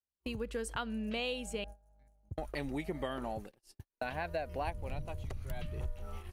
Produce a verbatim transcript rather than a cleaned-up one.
which was amazing. And we can burn all this. I have that black one. I thought you grabbed it.